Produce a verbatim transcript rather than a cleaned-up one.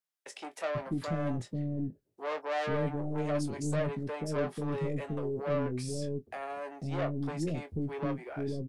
Just keep telling a friend. Rogue Lighting, we have some exciting things hopefully in the works. And yeah, please keep, we love you guys.